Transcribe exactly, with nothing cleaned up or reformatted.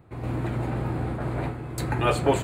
I'm not supposed